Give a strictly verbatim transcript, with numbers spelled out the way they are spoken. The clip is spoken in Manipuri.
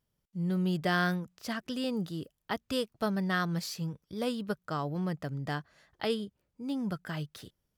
ꯅꯨꯃꯤꯗꯥꯡ ꯆꯥꯛꯂꯦꯟꯒꯤ ꯑꯇꯦꯛꯄ ꯃꯅꯥ ꯃꯁꯤꯡ ꯂꯩꯕ ꯀꯥꯎꯕ ꯃꯇꯝꯗ ꯑꯩ ꯅꯤꯡꯕ ꯀꯥꯏꯈꯤ꯫